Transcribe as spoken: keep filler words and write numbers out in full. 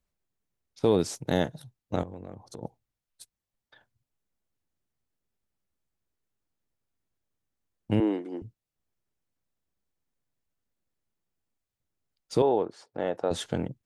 そうですね。なるほど、なるほど。うんうん。そうですね。確かに。